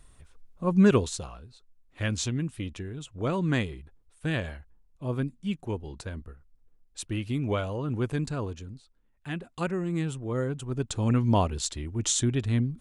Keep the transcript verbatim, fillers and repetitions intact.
of middle size, handsome in features, well-made, fair, of an equable temper, speaking well and with intelligence, and uttering his words with a tone of modesty which suited him